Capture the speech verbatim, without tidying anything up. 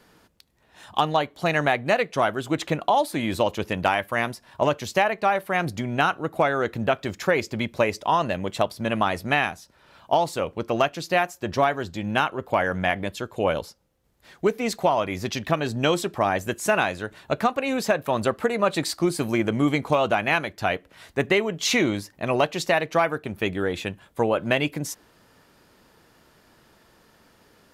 Unlike planar magnetic drivers, which can also use ultra-thin diaphragms, electrostatic diaphragms do not require a conductive trace to be placed on them, which helps minimize mass. Also, with electrostats, the drivers do not require magnets or coils. With these qualities, it should come as no surprise that Sennheiser, a company whose headphones are pretty much exclusively the moving coil dynamic type, that they would choose an electrostatic driver configuration for what many consider